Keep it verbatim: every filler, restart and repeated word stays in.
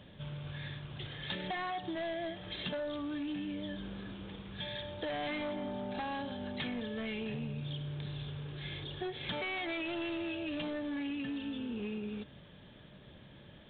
Sadness so real that it populates the city.